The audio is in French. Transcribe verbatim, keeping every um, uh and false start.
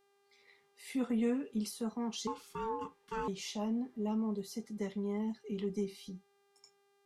Furieux, il se rend chez Wei Shan, l'amant de cette dernière, et le défie.